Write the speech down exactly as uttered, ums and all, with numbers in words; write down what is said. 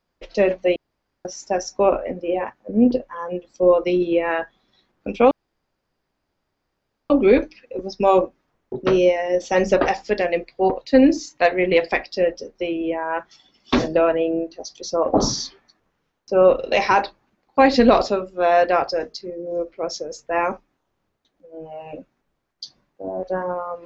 the test score in the end, and for the uh, control group, it was more the uh, sense of effort and importance that really affected the, uh, the learning test results. So they had quite a lot of uh, data to process there. Mm. But, um,